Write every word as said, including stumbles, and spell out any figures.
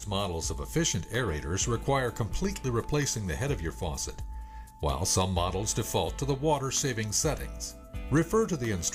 Models of efficient aerators require completely replacing the head of your faucet, while some models default to the water-saving settings. Refer to the instructions.